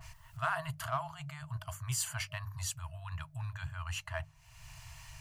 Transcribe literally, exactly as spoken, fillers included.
war eine traurige und auf Missverständnis beruhende Ungehörigkeit